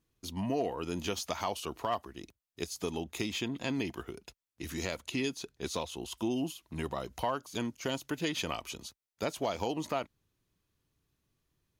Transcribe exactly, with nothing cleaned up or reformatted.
is more than just the house or property. It's the location and neighborhood. If you have kids, it's also schools, nearby parks, and transportation options. That's why Homes dot